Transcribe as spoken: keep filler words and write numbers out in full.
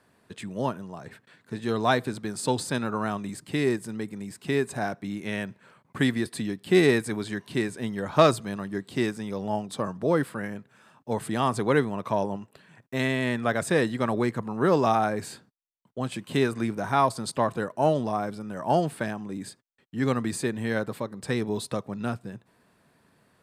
that you want in life, because your life has been so centered around these kids and making these kids happy. And previous to your kids, it was your kids and your husband, or your kids and your long-term boyfriend or fiance, whatever you want to call them. And like I said, you're going to wake up and realize once your kids leave the house and start their own lives and their own families, you're going to be sitting here at the fucking table stuck with nothing.